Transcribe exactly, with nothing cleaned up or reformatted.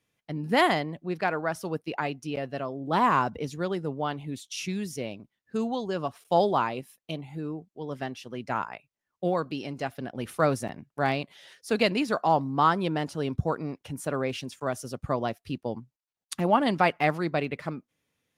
And then we've got to wrestle with the idea that a lab is really the one who's choosing who will live a full life and who will eventually die or be indefinitely frozen, right? So again, these are all monumentally important considerations for us as a pro-life people. I want to invite everybody to come